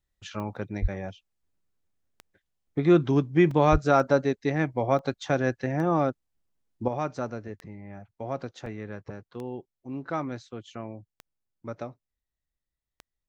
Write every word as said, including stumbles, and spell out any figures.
सोच रहा हूँ करने का यार। क्योंकि वो दूध भी बहुत ज्यादा देते हैं, बहुत अच्छा रहते हैं, और बहुत ज्यादा देते हैं यार, बहुत अच्छा ये रहता है, तो उनका मैं सोच रहा हूँ। बताओ।